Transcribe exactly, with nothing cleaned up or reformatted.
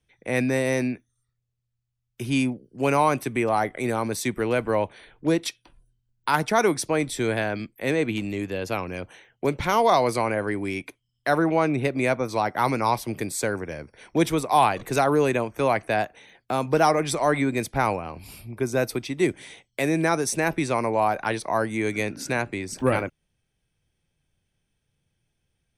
And then he went on to be like, you know, I'm a super liberal, which I try to explain to him, and maybe he knew this, I don't know. When Powwow was on every week, everyone hit me up as like, I'm an awesome conservative, which was odd because I really don't feel like that. Um, but I would just argue against Powwow because that's what you do. And then now that Snappy's on a lot, I just argue against Snappy's. Right. Kind of.